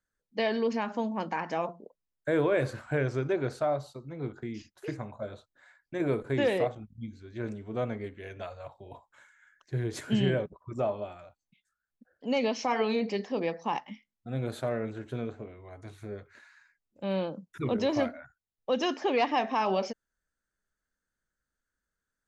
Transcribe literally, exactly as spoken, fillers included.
在路上疯狂打招呼。哎，我也是，我也是，那个刷是那个可以非常快的，那个可以刷什对，么币值，就是你不断的给别人打招呼，就是就是有点嗯，枯燥罢了。那个刷荣誉值特别快。那个杀人是真的特别快，但是嗯，特别快。我就是，我就特别害怕，我是